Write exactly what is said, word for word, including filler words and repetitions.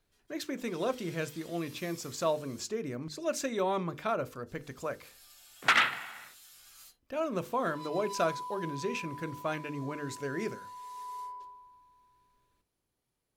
Makes me think Lefty has the only chance of salving the stadium, so let's say Yoan Moncada for a pick to click. Down on the farm, the White Sox organization couldn't find any winners there either.